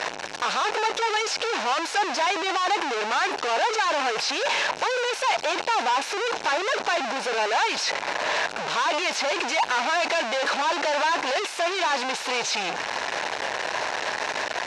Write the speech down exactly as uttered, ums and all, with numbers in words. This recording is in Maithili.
अहाँक मतलब अछि कि हम सब जाहि देवारक निर्माण करऽ जा रहल छी ओहिमे से एकटा वास्तविक पानिक पाइप गुजरल अछि। भाग्य छै जे अहाँ एकर देखभाल करबाक लेल सही राजमिस्त्री छी।